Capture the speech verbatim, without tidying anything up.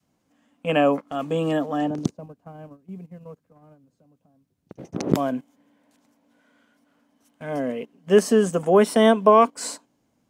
You know, uh, being in Atlanta in the summertime, or even here in North Carolina in the summertime. Fun. Alright, this is the voice amp box.